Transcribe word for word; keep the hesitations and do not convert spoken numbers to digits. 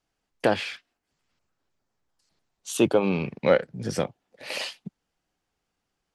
Cash. C'est comme, ouais, c'est ça.